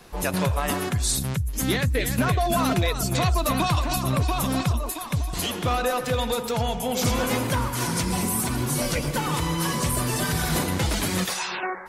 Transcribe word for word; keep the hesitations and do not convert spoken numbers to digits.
quatre-vingts plus. Yes, it's number one, it's top of the pop. Vite pas R T L en Torrent, bonjour.